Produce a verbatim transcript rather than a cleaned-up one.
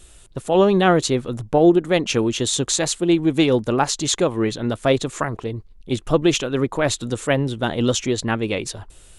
The following narrative of the bold adventure which has successfully revealed the last discoveries and the fate of Franklin is published at the request of the friends of that illustrious navigator.